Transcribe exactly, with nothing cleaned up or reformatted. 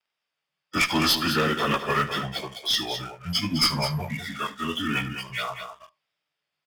Per poter spiegare tale apparente contraddizione, introduce una modifica della teoria newtoniana.